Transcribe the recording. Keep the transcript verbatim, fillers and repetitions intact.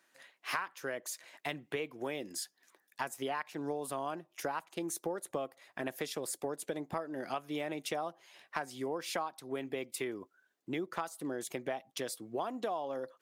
hat tricks, and big wins. As the action rolls on, DraftKings Sportsbook, an official sports betting partner of the N H L, has your shot to win big too. New customers can bet just one dollar